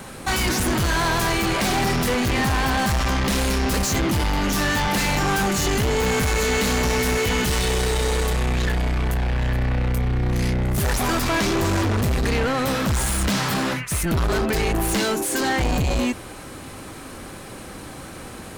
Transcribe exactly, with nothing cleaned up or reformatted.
Снова плетет свои